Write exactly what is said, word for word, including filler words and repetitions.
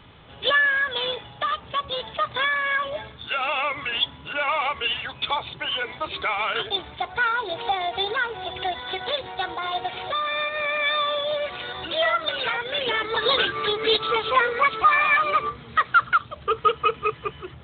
Yummy, that's a pizza pie. Yummy, yummy, you toss me in the sky. A pizza pie is very nice, it's good to take them by the slice. Yummy, yummy, yummy, little pizza from the sky.